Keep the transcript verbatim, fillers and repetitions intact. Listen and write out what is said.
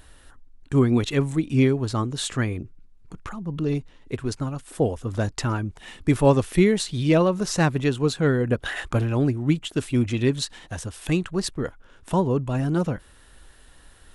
during which every ear was on the strain, but probably it was not a fourth of that time before the fierce yell of the savages was heard, but it only reached the fugitives as a faint whisper, followed by another.